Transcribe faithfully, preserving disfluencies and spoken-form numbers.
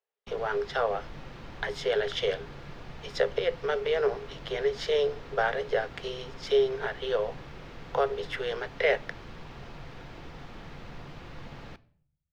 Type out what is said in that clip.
i wang cawa acel acel. I cabit ma bino i kin cing baraja ki cing aryo kot bicwe matek.